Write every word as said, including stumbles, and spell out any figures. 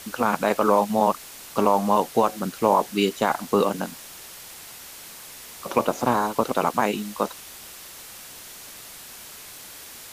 ខ្លះได้ก็ลองหมดก็ลองมากวดมันทลอบเบียจ่าอำเภออันนั้นก็ทลอบแต่ฟราก็ทลอบแต่ละใบก็